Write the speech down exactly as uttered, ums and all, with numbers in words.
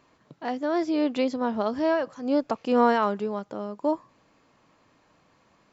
I've never seen you drink so much water okay lor you continue talking lor then I will drink water go